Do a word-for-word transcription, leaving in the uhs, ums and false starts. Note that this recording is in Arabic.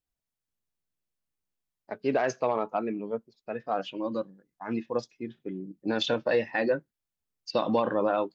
اكيد عايز طبعا اتعلم لغات مختلفه علشان اقدر يبقى عندي فرص كتير في ال... ان انا اشتغل في اي حاجه، سواء بره بقى